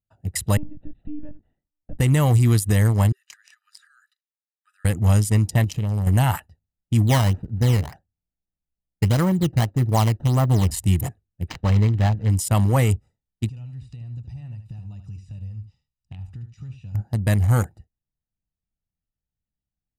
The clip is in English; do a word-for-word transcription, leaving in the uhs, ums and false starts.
explained it to Stephen that they know he was there when Patricia was hurt. Whether it was intentional or not, he was there. The veteran detective wanted to level with Stephen, explaining that in some way he could understand the panic that likely set in after Tricia had been hurt.